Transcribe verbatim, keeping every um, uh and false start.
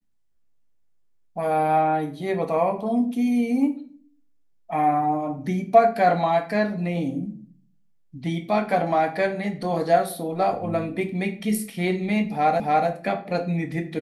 आ, ये बताओ तुम कि आ, दीपा कर्माकर ने दीपा कर्माकर ने दो हज़ार सोलह ओलंपिक में किस खेल में भारत भारत का प्रतिनिधित्व